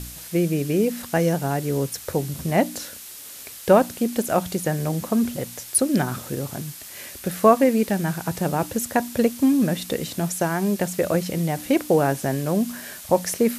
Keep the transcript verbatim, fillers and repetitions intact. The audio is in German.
w w w punkt freie radios punkt net. Dort gibt es auch die Sendung komplett zum Nachhören. Bevor wir wieder nach Atahualpa blicken, möchte ich noch sagen, dass wir euch in der Februarsendung Roxley